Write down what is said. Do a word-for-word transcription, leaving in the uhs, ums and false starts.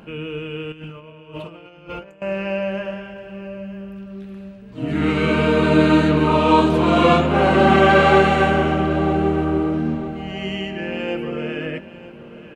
de notre Père. Dieu notre Père, il est vrai